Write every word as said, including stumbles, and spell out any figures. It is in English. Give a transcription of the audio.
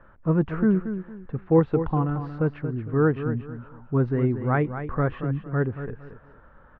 Of a truth, to force upon us such a reversion was a right Prussian artifice.